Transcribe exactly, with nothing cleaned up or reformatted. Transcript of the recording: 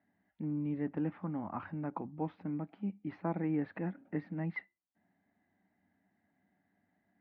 Nire telefono-agendako bost zenbaki izarrei esker ez naiz.